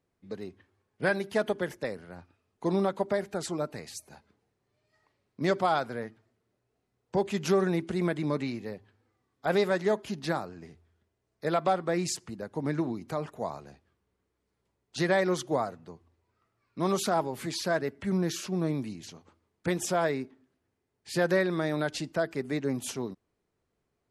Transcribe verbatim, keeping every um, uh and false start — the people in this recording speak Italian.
rannicchiato per terra, con una coperta sulla testa. Mio padre, pochi giorni prima di morire, aveva gli occhi gialli e la barba ispida come lui, tal quale. Girai lo sguardo. Non osavo fissare più nessuno in viso. Pensai, se Adelma è una città che vedo in sogno,